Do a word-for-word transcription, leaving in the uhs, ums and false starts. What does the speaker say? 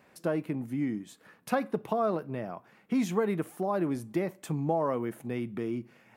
mistaken views. Take the pilot now. He's ready to fly to his death tomorrow if need be,